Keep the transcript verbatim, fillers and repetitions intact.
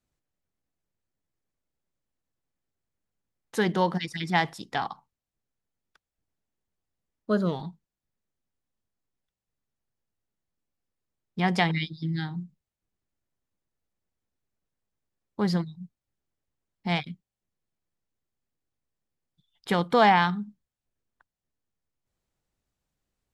最多可以塞下几道？为什么？你要讲原因啊？为什么？哎，九对啊。